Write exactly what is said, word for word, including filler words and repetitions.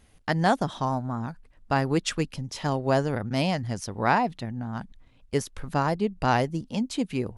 Another hallmark by which we can tell whether a man has arrived or not is provided by the interview.